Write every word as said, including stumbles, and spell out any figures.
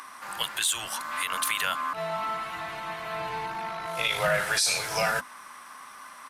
und Besuch hin und wieder. Anywhere I've recently learned.